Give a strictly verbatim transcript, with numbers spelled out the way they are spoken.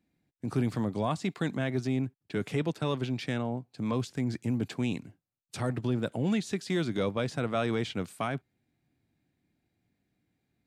including from a glossy print magazine to a cable television channel to most things in between. It's hard to believe that only six years ago, Vice had a valuation of five